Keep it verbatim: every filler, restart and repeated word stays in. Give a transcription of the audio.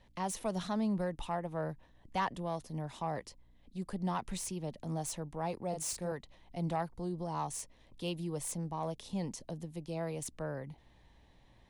As for the hummingbird part of her, that dwelt in her heart. You could not perceive it unless her bright red skirt and dark blue blouse gave you a symbolic hint of the vagarious bird.